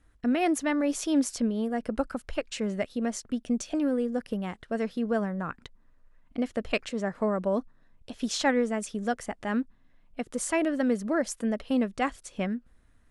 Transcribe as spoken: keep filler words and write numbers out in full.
A man's memory seems to me like a book of pictures that he must be continually looking at, whether he will or not. And if the pictures are horrible, if he shudders as he looks at them, if the sight of them is worse than the pain of death to him,